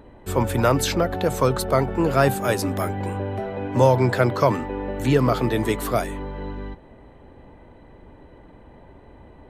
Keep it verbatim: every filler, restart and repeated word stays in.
Vom Finanzschnack der Volksbanken Raiffeisenbanken. Morgen kann kommen. Wir machen den Weg frei.